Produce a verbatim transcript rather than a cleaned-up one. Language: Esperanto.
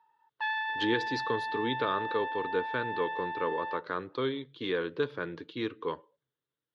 Ĝi estis konstruita ankaŭ por defendo kontraŭ atakantoj kiel defend-kirko.